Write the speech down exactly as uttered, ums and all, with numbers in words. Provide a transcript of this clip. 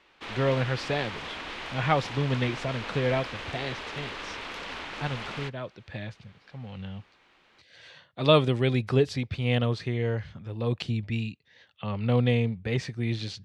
Girl and her savage. My house illuminates. I done cleared out the past tense. I done cleared out the past tense. Come on now. I love the really glitzy pianos here. The low-key beat. Um, No Name basically is just